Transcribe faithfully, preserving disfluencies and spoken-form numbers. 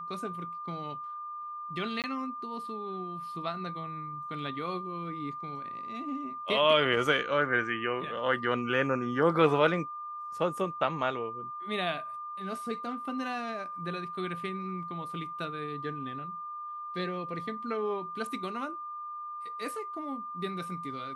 cosas porque como John Lennon tuvo su, su banda con, con la Yoko y es como... Eh, Ay, pero sí, ay, pero si yo, oh, John Lennon y Yoko valen, son, son tan malos. Mira, no soy tan fan de la, de la discografía como solista de John Lennon, pero por ejemplo Plastic Ono Band, ese es como bien de sentido.